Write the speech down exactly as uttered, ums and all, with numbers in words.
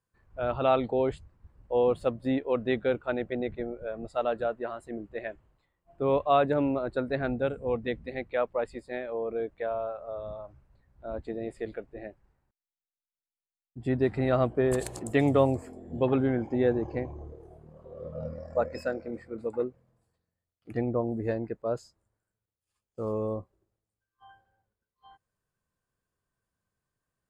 हलाल गोश्त और सब्ज़ी और दीगर खाने पीने के मसाला जात यहाँ से मिलते हैं। तो आज हम चलते हैं अंदर और देखते हैं क्या प्राइसेस हैं और क्या चीज़ें सेल करते हैं। जी देखें, यहाँ पे डिंग डोंग बबल भी मिलती है। देखें, पाकिस्तान की मशहूर बबल डिंग डोंग भी है इनके पास। तो